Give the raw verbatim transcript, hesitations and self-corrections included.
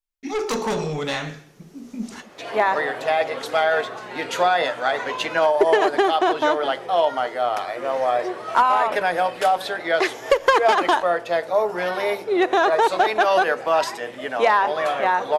Molto comune. Yeah. Where your tag expires, you try it, right? But you know, oh, when the cop pulls you over, like, oh my God, I know why. Um, Hi, can I help you, officer? Yes. You have an expired tag. Oh, really? Yeah. Right, so they know they're busted, you know. Yeah. Only on yeah. a